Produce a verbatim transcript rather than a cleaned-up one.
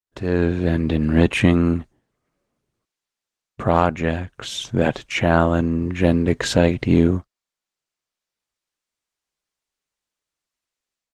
and enriching projects that challenge and excite you.